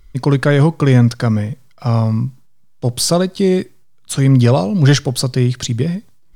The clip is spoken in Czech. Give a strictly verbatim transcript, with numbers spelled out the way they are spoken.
několika jeho klientkami. Um, popsali ti, co jim dělal? Můžeš popsat jejich příběhy?